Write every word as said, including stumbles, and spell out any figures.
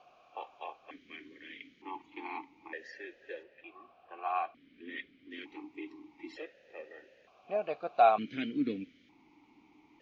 ออกออกจากบ้านบ่ได้นอกจากไปซื้อเครื่องกินตลาดและแนวจำเป็นพิเศษเท่านั้นแล้วใดก็ตามท่านอุดม